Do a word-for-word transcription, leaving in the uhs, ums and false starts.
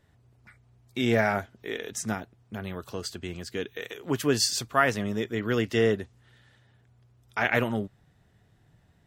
Yeah, it's not, not anywhere close to being as good, which was surprising. I mean, they, they really did. I, I don't know